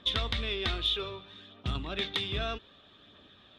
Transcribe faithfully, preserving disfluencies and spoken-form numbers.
স্বপ্নে আসো আমার টিয়া।